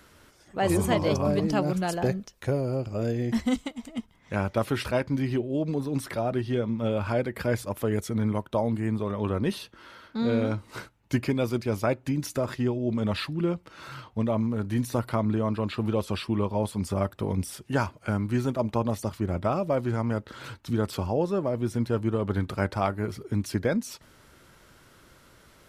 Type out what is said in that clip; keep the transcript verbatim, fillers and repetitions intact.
Weil es ist halt echt ein Winterwunderland. Bäckerei. Ja, dafür streiten die hier oben und uns gerade hier im äh, Heidekreis, ob wir jetzt in den Lockdown gehen sollen oder nicht. Mhm. Äh, die Kinder sind ja seit Dienstag hier oben in der Schule und am äh, Dienstag kam Leon John schon wieder aus der Schule raus und sagte uns, ja, ähm, wir sind am Donnerstag wieder da, weil wir haben ja wieder zu Hause, weil wir sind ja wieder über den drei Tage Inzidenz.